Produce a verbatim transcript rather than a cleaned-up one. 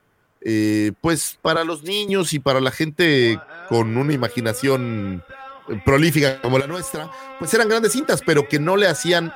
eh, pues para los niños y para la gente con una imaginación prolífica como la nuestra, pues eran grandes cintas, pero que no le hacían